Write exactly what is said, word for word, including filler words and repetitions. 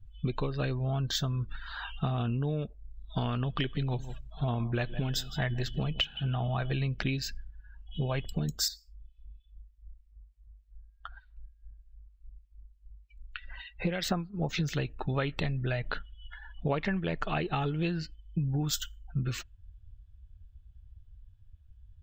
because I want some uh, no uh, no clipping of uh, black points at this point. And now I will increase white points. Here are some options like white and black. White and black I always boost before